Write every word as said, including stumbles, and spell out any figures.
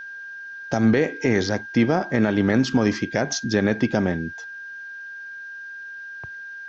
També és activa en aliments modificats genèticament.